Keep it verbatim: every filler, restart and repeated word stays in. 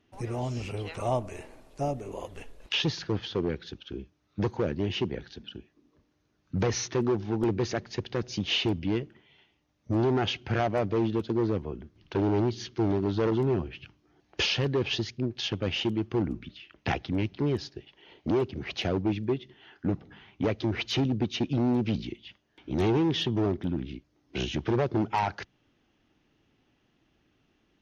Iran żył taby, taby, łaby. Wszystko w sobie akceptuje. Dokładnie, siebie akceptuje. Bez tego w ogóle, bez akceptacji siebie nie masz prawa wejść do tego zawodu. To nie ma nic wspólnego z zarozumiałością. Przede wszystkim trzeba siebie polubić. Takim, jakim jesteś. Nie jakim chciałbyś być lub jakim chcieliby cię inni widzieć. I największy błąd ludzi w życiu prywatnym, a